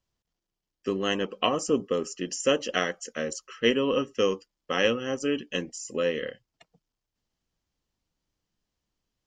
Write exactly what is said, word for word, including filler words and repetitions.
The lineup also boasted such acts as Cradle of Filth, Biohazard, and Slayer.